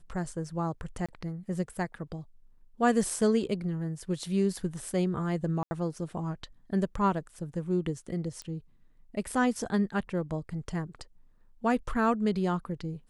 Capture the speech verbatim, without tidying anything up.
oppresses while protecting is execrable. Why the silly ignorance which views with the same eye the marvels of art and the products of the rudest industry excites unutterable contempt? Why proud mediocrity,